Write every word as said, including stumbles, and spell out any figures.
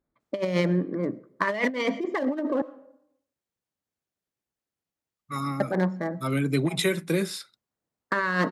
Em, eh, a ver, ¿me decís alguno por Ah, conocer? a ver, The Witcher tres. Ah,